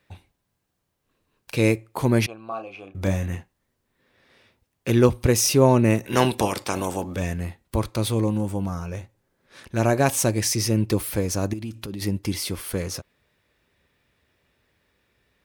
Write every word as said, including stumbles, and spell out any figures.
che come c'è il male c'è il bene, e l'oppressione non porta nuovo bene, porta solo nuovo male. La ragazza che si sente offesa ha diritto di sentirsi offesa.